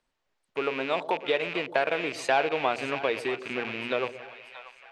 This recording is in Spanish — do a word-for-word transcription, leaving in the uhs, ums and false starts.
Por lo menos copiar e intentar realizar como hacen los países del primer mundo a los